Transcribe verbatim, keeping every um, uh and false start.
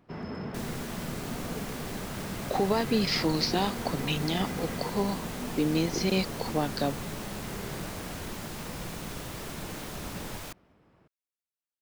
Kuba bifuza kumenya uko bimeze ku bagabo